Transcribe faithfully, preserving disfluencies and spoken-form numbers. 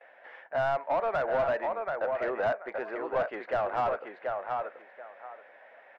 Um, I don't know why um, they didn't appeal that, because it looked like he was going hard. He was going hard at them.